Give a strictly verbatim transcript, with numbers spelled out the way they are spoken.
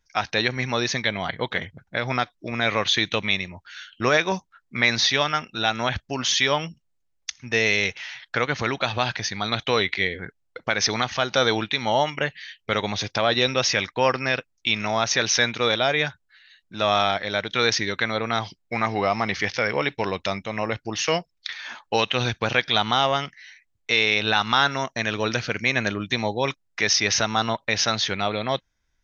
hasta ellos mismos dicen que no hay. Ok, es una, un errorcito mínimo. Luego mencionan la no expulsión de, creo que fue Lucas Vázquez, si mal no estoy, que parecía una falta de último hombre, pero como se estaba yendo hacia el córner y no hacia el centro del área, la- el árbitro decidió que no era una, una jugada manifiesta de gol y por lo tanto no lo expulsó. Otros después reclamaban eh, la mano en el gol de Fermín, en el último gol, que si esa mano es sancionable o no.